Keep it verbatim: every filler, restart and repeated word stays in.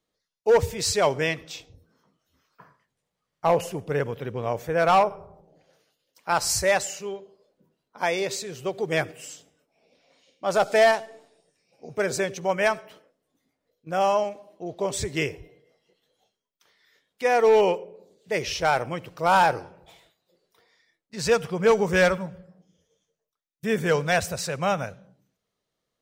oficialmente ao Supremo Tribunal Federal acesso a esses documentos. Mas até o presente momento não o consegui. Quero deixar muito claro, dizendo que o meu governo viveu nesta semana